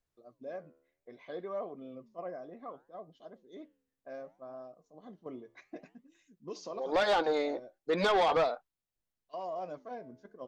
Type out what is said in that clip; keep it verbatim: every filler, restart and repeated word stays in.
الافلام الحلوه واللي نتفرج عليها وبتاع ومش عارف ايه. آه، فصباح الفل. بص اقول لك على والله حاجه. يعني اه. بننوع بقى. آه، انا فاهم الفكره.